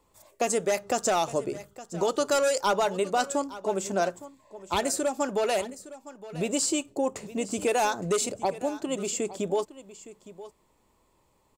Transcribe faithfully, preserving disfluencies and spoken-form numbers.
কাজে ব্যাখ্যা চাওয়া হবে। গতকালই আবার নির্বাচন কমিশনার আনিসুর রহমান বলেন, বিদেশি কূটনীতিকেরা দেশের অভ্যন্তরীণ বিষয়ে কি বলছেন